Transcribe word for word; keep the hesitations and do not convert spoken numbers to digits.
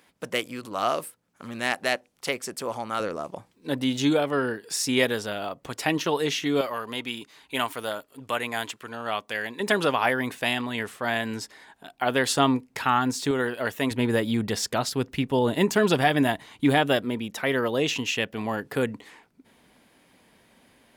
but that you love, I mean, that, that takes it to a whole nother level. Now, did you ever see it as a potential issue, or maybe, you know, for the budding entrepreneur out there, in, in terms of hiring family or friends, are there some cons to it, or, or things maybe that you discussed with people in terms of having that, you have that maybe tighter relationship and where it could...